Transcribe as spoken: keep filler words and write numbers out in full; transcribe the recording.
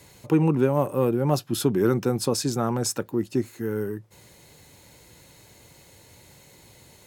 Pojmu dvěma, dvěma způsoby. Jeden ten, co asi známe z takových těch